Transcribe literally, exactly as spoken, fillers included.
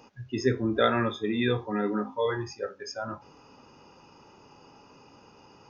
Aquí se juntaron los heridos con algunos jóvenes y artesanos.